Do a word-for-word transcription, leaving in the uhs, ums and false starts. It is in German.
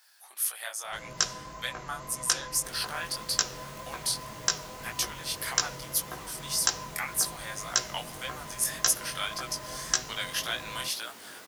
und Vorhersagen, wenn man sie selbst gestaltet. Und natürlich kann man die Zukunft nicht so ganz vorhersagen, auch wenn man sie selbst gestaltet oder gestalten möchte.